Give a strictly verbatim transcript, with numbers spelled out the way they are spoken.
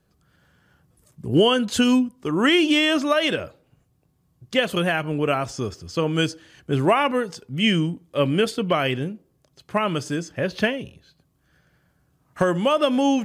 One, two, three years later, guess what happened with our sister? So Miz Miz Roberts' view of Mister Biden's promises has changed. Her mother moved